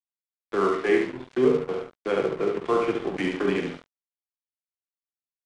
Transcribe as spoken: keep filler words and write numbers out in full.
there are phases to it, but the, the purchase will be for the